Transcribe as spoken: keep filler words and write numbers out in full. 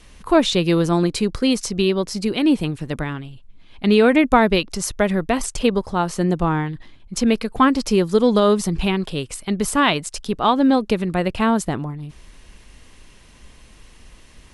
Of course, Shegu was only too pleased to be able to do anything for the brownie, and he ordered Barbaik to spread her best tablecloths in the barn, and to make a quantity of little loaves and pancakes, and besides, to keep all the milk given by the cows that morning.